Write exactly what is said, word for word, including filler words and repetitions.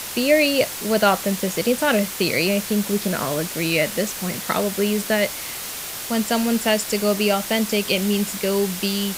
theory with authenticity, it's not a theory, I think we can all agree at this point probably, is that when someone says to go be authentic, it means go be